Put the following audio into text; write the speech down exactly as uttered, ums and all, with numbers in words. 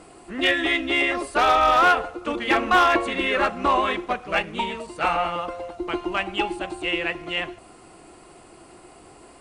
не ленился, тут я матери родной поклонился, поклонился всей родне.